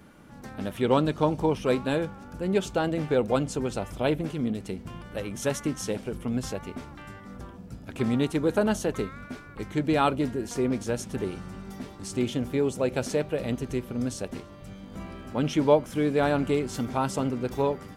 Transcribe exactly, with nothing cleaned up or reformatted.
And if you're on the concourse right now, then you're standing where once there was a thriving community that existed separate from the city. A community within a city. It could be argued that the same exists today. The station feels like a separate entity from the city. Once you walk through the iron gates and pass under the clock,